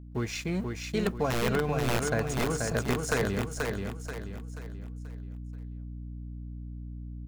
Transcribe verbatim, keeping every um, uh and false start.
текущие или планируемые инициативы с этой целью.